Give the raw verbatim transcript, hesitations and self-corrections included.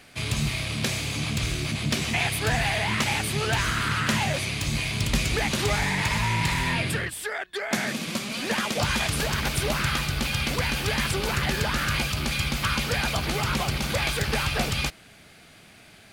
It's real and it's lies. It's crazy sending. Now what is on a try? With this right lie. I'm in the problem. There's nothing.